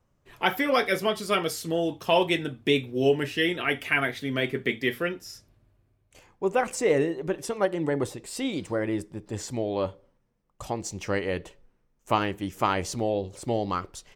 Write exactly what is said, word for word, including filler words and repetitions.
I feel like as much as I'm a small cog in the big war machine, I can actually make a big difference. Well, that's it. But it's not like in Rainbow Six Siege, where it is the, the smaller, concentrated five v five small small maps.